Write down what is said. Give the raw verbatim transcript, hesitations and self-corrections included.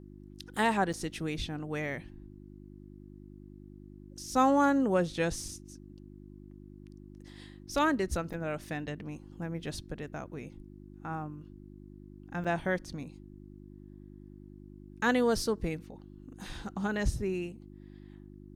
I had a situation where someone was just someone did something that offended me. Let me just put it that way. Um, and that hurt me. And it was so painful. Honestly,